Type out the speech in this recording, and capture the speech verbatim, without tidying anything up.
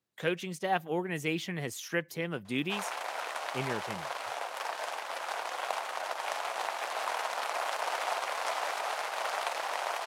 coaching staff, organization has stripped him of duties, in your opinion?